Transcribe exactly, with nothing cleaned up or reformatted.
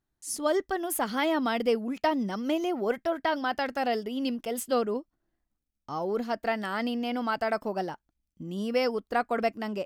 ಸ್ವಲ್ಪನೂ ಸಹಾಯ ಮಾಡ್ದೇ ಉಲ್ಟಾ ನಮ್ಮೇಲೇ ಒರ್ಟೊರ್ಟಾಗ್ ಮಾತಾಡ್ತಾರಲ್ರೀ ನಿಮ್ ಕೆಲ್ಸದೋರು! ಅವ್ರ್ ಹತ್ರ ನಾನಿನ್ನೇನು ಮಾತಾಡಕ್ಹೋಗಲ್ಲ, ನೀವೇ ಉತ್ರ ಕೊಡ್ಬೇಕ್ ನಂಗೆ.